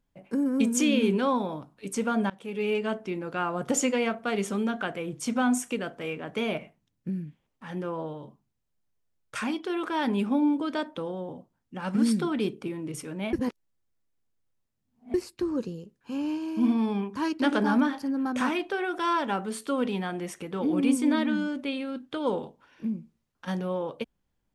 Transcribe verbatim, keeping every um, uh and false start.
うんうんうんういちいん。の一番泣ける映画っていうのが、私がやっぱりその中で一番好きだった映画で、うん。あの、タイトルが日本語だと、ラブストーうん。リーって言うんですよね。ラブストーリー。うへえ。ん。タイトなんか名前、ルがそのまま。タイトルがラブストーリーなんですけど、オリうんうジナんうんルで言うと、うん。うん。あの、